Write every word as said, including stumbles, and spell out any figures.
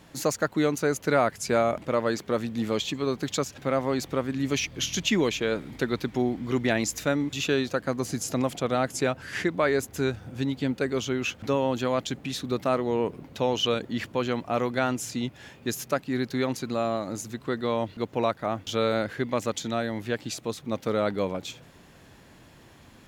Zaskakująca jest reakcja Prawa i Sprawiedliwości, bo dotychczas Prawo i Sprawiedliwość szczyciło się tego typu grubiaństwem. Dzisiaj taka dosyć stanowcza reakcja chyba jest wynikiem tego, że już do działaczy PiSu dotarło to, że ich poziom arogancji jest tak irytujący dla zwykłego Polaka, że chyba zaczynają w jakiś sposób na to reagować.